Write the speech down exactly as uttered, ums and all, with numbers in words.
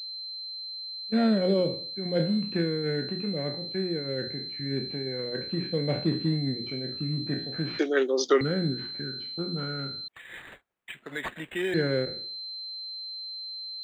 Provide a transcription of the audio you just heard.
Bien, alors, on m'a dit que quelqu'un m'a raconté euh, que tu étais euh, actif dans le marketing, tu as une activité professionnelle dans ce domaine. Est-ce que tu peux me, tu peux m'expliquer euh,